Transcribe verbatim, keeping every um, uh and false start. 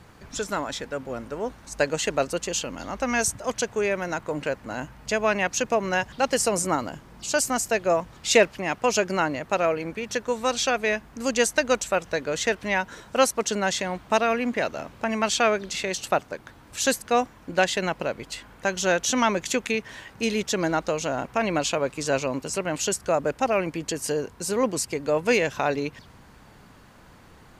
Przyznała się do błędu, z tego się bardzo cieszymy. Natomiast oczekujemy na konkretne działania. Przypomnę, daty są znane. szesnastego sierpnia pożegnanie paraolimpijczyków w Warszawie, dwudziestego czwartego sierpnia rozpoczyna się paraolimpiada. Pani marszałek, dzisiaj jest czwartek. Wszystko da się naprawić. Także trzymamy kciuki i liczymy na to, że pani marszałek i zarząd zrobią wszystko, aby paraolimpijczycy z Lubuskiego wyjechali